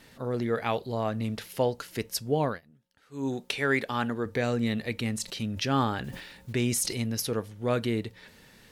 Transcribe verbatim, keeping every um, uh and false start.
earlier outlaw named Fulk Fitzwarren, who carried on a rebellion against King John based in the sort of rugged